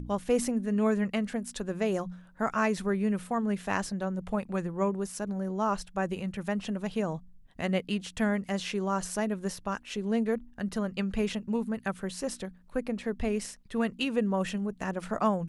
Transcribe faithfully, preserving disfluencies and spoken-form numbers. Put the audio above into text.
While facing the northern entrance to the Vale, her eyes were uniformly fastened on the point where the road was suddenly lost by the intervention of a hill, and at each turn as she lost sight of the spot she lingered until an impatient movement of her sister quickened her pace to an even motion with that of her own.